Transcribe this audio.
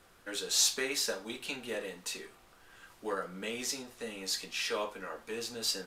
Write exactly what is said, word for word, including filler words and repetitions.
There's a space that we can get into where amazing things can show up in our business and